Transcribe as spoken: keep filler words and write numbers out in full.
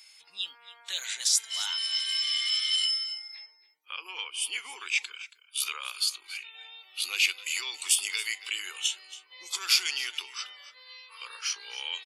Днем торжества. Алло, Снегурочка, здравствуй. Значит, елку снеговик привез. Украшения тоже. Хорошо.